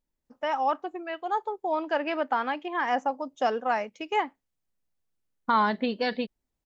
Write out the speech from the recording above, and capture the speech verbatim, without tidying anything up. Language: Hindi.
सकता है। और तो फिर मेरे को ना तुम फोन करके बताना कि हाँ ऐसा कुछ चल रहा है, ठीक है। हाँ ठीक है ठीक।